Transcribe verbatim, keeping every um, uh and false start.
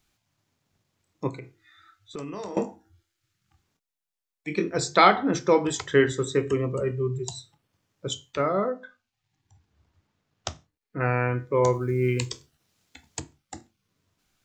Okay. So now we can uh, start and stop this thread. So say for example I do this a start and probably